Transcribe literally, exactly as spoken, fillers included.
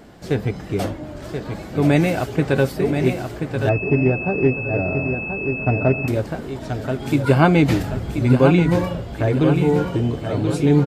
Effect किया। तो मैंने अपनी तरफ से मैंने अपनी तरफ से लिया था एक लिया था एक संकल्प लिया था एक संकल्प कि जहाँ में भी बंगाली हो, ट्राइबल हो, मुस्लिम